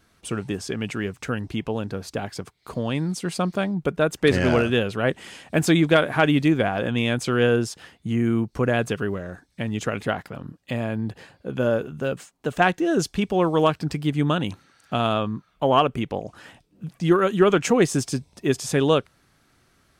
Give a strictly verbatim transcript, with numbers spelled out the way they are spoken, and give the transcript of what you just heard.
sort of this imagery of turning people into stacks of coins or something, but that's basically yeah. what it is, right? And so you've got, how do you do that? And the answer is you put ads everywhere and you try to track them. And the the the fact is, people are reluctant to give you money. Um, a lot of people. Your your other choice is to is to say, look,